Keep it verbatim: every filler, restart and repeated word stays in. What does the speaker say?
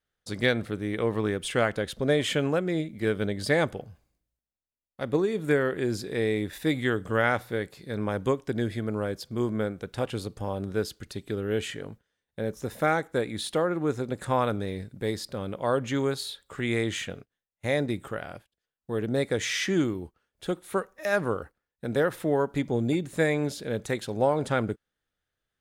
Again, for the overly abstract explanation, let me give an example. I believe there is a figure graphic in my book, The New Human Rights Movement, that touches upon this particular issue. And it's the fact that you started with an economy based on arduous creation, handicraft, where to make a shoe took forever, and therefore people need things, and it takes a long time to